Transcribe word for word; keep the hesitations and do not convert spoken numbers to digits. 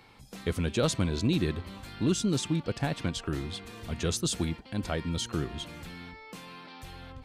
If an adjustment is needed, loosen the sweep attachment screws, adjust the sweep, and tighten the screws.